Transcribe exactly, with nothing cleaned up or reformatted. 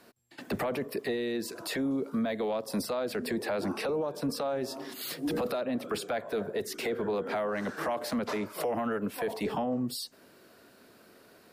The project is two megawatts in size, or two thousand kilowatts in size. To put that into perspective, it's capable of powering approximately four hundred fifty homes.